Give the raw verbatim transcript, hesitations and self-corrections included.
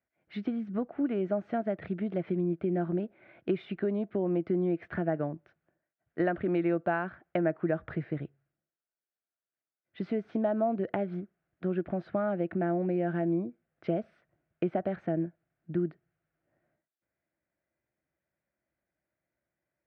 J'utilise beaucoup les anciens attributs de la féminité normée et je suis connue pour mes tenues extravagantes. L'imprimé léopard est ma couleur préférée. Je suis aussi maman de Avi, dont je prends soin avec ma meilleure amie, Jess, et sa personne, Doud.